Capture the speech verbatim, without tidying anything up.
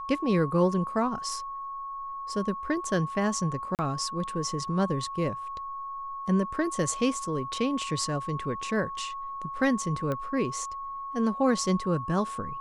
Give me your golden cross." So the prince unfastened the cross, which was his mother's gift. And the princess hastily changed herself into a church, the prince into a priest, and the horse into a belfry.